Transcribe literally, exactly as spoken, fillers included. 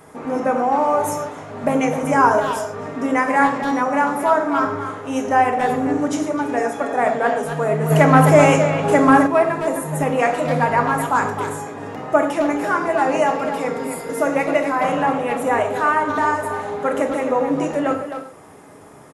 Nos vemos beneficiados de una gran, una gran forma y la verdad muchísimas gracias por traerlo a los pueblos. ¿Qué más, que, qué más bueno que sería que llegara a más partes? ¿Por qué me cambia la vida? Porque pues, soy egresada de la Universidad de Caldas, porque tengo un título